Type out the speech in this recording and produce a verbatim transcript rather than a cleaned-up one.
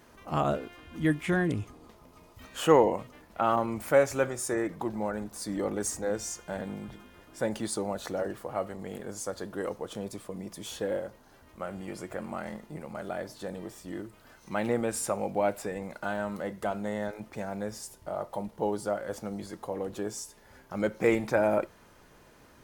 uh, your journey. Sure. Um, first, let me say good morning to your listeners, and thank you so much, Larry, for having me. This is such a great opportunity for me to share my music and my, you know, my life's journey with you. My name is Samuel Boateng. I am a Ghanaian pianist, uh, composer, ethnomusicologist. I'm a painter.